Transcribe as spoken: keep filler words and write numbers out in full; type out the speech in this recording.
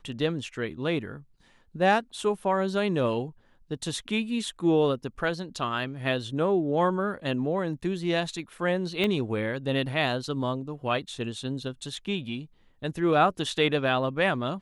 to demonstrate later, that, so far as I know, the Tuskegee School at the present time has no warmer and more enthusiastic friends anywhere than it has among the white citizens of Tuskegee and throughout the state of Alabama,